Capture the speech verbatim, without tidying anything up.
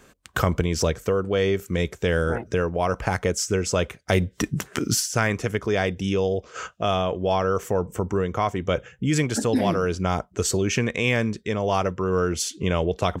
companies like Third Wave make their right. their water packets. There's like I scientifically ideal uh, water for for brewing coffee, but using distilled water is not the solution. And in a lot of brewers, you know, we'll talk